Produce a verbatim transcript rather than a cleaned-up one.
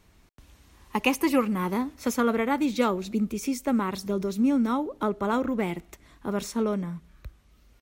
Aquesta jornada se celebrarà dijous vint-i-sis de març del dos mil nou al Palau Robert, a Barcelona.